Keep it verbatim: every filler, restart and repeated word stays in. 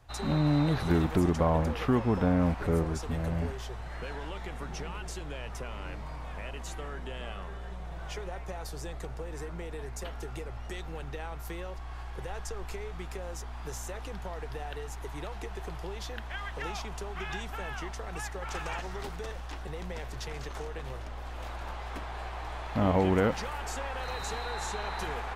Mm, this dude threw the ball in triple down coverage, man. They were looking for Johnson that time, and it's third down. Sure, that pass was incomplete as they made an attempt to get a big one downfield, but that's okay because the second part of that is if you don't get the completion, at least you've told the defense you're trying to stretch them out a little bit, and they may have to change accordingly. I'll hold that. Johnson, and it's intercepted.